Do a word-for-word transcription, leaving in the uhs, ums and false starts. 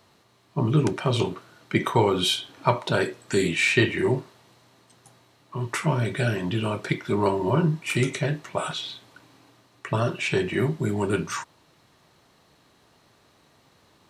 I'm a little puzzled because update the schedule. I'll try again. Did I pick the wrong one? G CAD Plus, plant schedule. We want to